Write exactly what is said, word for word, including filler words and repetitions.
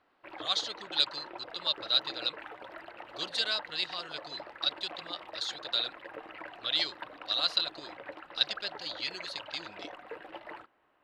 రాష్ట్రకూటులకు ఉత్తమ పదాతి దళం, గుర్జర ప్రతిహారులకు అత్యుత్తమ అశ్విక దళం మరియు పలాసలకు అతిపెద్ద ఏనుగు శక్తి ఉంది.